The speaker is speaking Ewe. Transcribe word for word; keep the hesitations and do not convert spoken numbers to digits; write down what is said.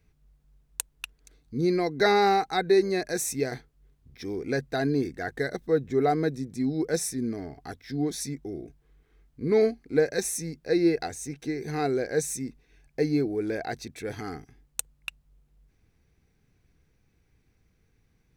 Nyinɔ gã aɖe nye esia. Dzo le ta nɛ gake eƒe dzo la medidi wu esi nɔ atsuwo si o. No le esi eye asike hã le esi eye wòle atsitre hã.